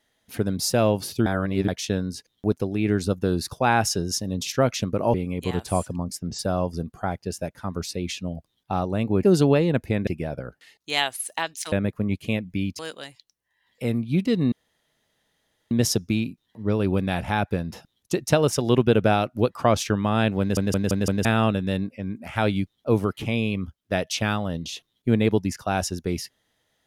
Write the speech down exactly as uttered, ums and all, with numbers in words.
for themselves through irony interactions with the leaders of those classes and instruction, but all being able yes. to talk amongst themselves and practice that conversational uh, language goes away in a pandemic together. Yes, absolutely. When you can't beat. Absolutely. And you didn't miss a beat really when that happened. T- tell us a little bit about what crossed your mind when this, when this, when this, when this, when this down, and then and how you overcame that challenge. You enabled these classes basically